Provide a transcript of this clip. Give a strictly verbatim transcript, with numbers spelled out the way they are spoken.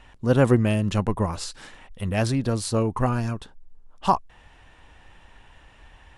Let every man jump across, and as he does so, cry out, "Hop!"